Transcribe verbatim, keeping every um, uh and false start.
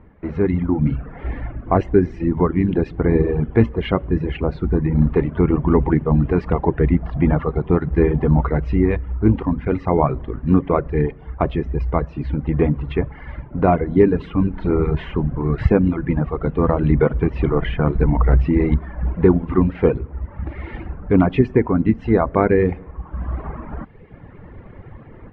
realizării lumii. Astăzi vorbim despre peste șaptezeci la sută din teritoriul globului pământesc acoperit binefăcător de democrație într-un fel sau altul. Nu toate aceste spații sunt identice, dar ele sunt sub semnul binefăcător al libertăților și al democrației de vreun fel. În aceste condiții apare